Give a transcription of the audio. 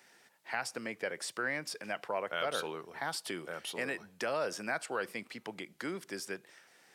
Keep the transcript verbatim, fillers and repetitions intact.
has to make that experience and that product better. Absolutely. Has to. Absolutely. And it does. And that's where I think people get goofed is that